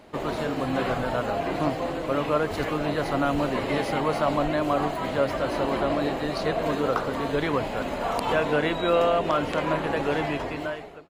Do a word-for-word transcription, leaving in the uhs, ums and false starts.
Cell बंद करण्यात आला। खरोखरच चतुर्थीच्या सणामध्ये जे सर्वसामान्य माणूस जे असतात, सर्वसामान्य जे शेतमजूर असतात, ते गरीब असतात, त्या गरीब माणसांना, त्या गरीब व्यक्तींना एक